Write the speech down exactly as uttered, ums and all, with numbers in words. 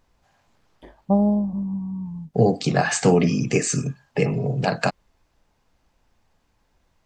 ああ。大きなストーリーです。でも、なんか、